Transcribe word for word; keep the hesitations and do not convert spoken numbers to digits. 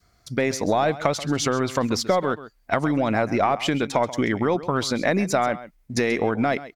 based live customer service from Discover, everyone has the option to talk to a real person anytime, day or night.